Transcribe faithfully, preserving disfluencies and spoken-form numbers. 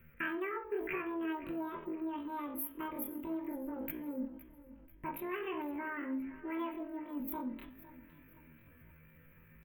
I know you've got an idea in your heads that is favorable to me, but you're utterly wrong, whatever you may think.